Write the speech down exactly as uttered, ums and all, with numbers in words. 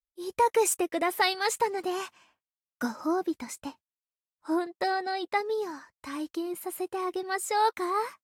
痛くしてくださいましたので、ご褒美として、本当の痛みを体験させてあげましょうか。